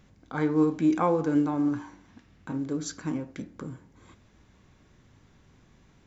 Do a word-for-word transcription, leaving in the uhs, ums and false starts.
I will be out of the norm lah I'm those kind of people